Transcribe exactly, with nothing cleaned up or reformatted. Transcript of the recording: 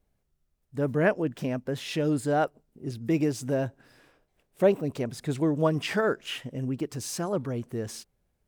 The Brentwood campus shows up as big as the Franklin campus because we're one church and we get to celebrate this.